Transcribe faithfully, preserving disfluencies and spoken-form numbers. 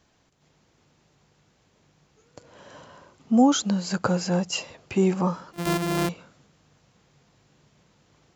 можно заказать пиво домой